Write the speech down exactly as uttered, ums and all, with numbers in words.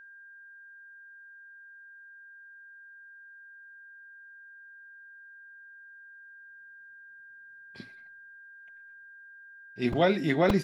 Igual, igual y